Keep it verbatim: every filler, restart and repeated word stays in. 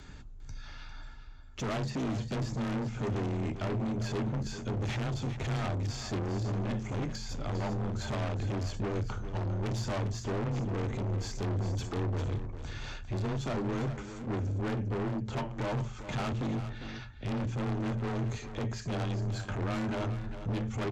Tracy is best known for the opening sequence of the House of Cards series on Netflix, alongside his work on West Side Story and working with Steven Spielberg. He's also worked with Red Bull, Top Golf, Khaki, N F L Network, X Games, Corona, Netflix,